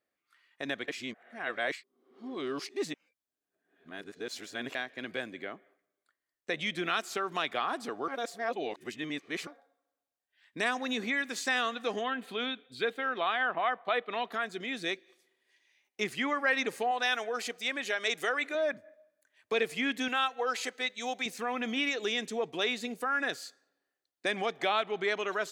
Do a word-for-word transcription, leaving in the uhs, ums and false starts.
And Nebuchadnezzar, Paradise, who is it? This is Zedekiah and Abednego, that you do not serve my gods, or worship us as which means bishop. Now, when you hear the sound of the horn, flute, zither, lyre, harp, pipe, and all kinds of music, if you are ready to fall down and worship the image I made, very good. But if you do not worship it, you will be thrown immediately into a blazing furnace. Then what God will be able to